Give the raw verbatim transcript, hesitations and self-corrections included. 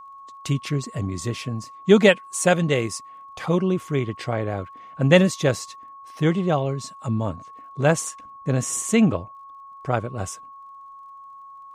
teachers and musicians. You'll get seven days totally free to try it out. And then it's just thirty dollars a month, less than a single private lesson.